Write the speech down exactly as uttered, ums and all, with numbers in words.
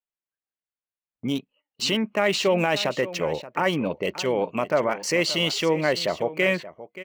に、身体障害者手帳、愛の手帳、または精神障害者保険